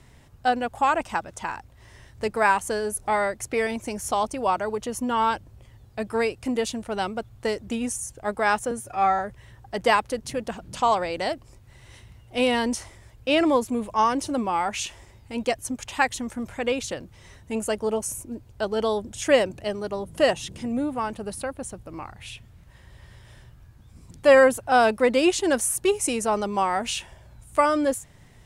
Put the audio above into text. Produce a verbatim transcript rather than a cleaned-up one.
an aquatic habitat. The grasses are experiencing salty water, which is not a great condition for them, but the, these our grasses are adapted to tolerate it. And animals move on to the marsh and get some protection from predation. Things like little, a little shrimp and little fish can move onto the surface of the marsh. There's a gradation of species on the marsh from this